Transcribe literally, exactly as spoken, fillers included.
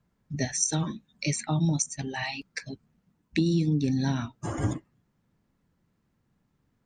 The song is almost like being in love.